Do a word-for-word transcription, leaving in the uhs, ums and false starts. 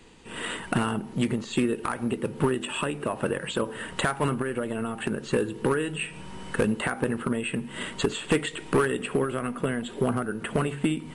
Um, you can see that I can get the bridge height off of there. So tap on the bridge, I get an option that says bridge. Go ahead and tap that information. It says fixed bridge, horizontal clearance one hundred twenty feet,